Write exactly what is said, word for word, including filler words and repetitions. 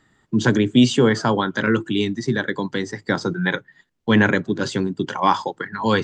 Un sacrificio es aguantar a los clientes y la recompensa es que vas a tener buena reputación en tu trabajo, pues, ¿no? O,